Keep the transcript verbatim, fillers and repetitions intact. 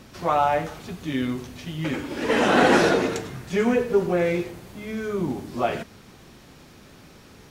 try to do to you. Do it the way you like.